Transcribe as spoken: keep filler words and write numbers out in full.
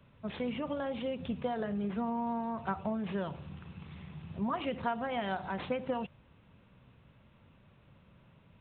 Ce jour-là, j'ai quitté à la maison à onze heures. Moi, je travaille à, à sept heures.